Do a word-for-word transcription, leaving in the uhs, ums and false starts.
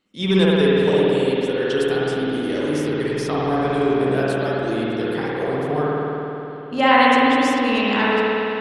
even if they play games that are just on T V, at least they're getting some revenue, and that's what I believe they're kind of going for. Yeah, and it's interesting. I was